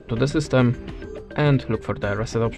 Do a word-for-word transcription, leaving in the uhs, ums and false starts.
to the system and look for the reset option.